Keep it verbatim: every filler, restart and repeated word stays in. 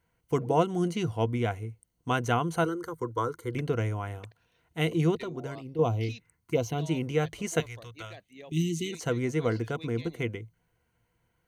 Football मुंहिंजी hobby आहे। मां जाम सालनि खां फुटबॉल खेॾींदो रहियो आहियां ऐं इहो त ॿुधणु ईंदो आहे कि असांजी इंडिया थी सघे थो त ॿ हज़ार छवीह जे वर्ल्ड कप में बि खेॾे।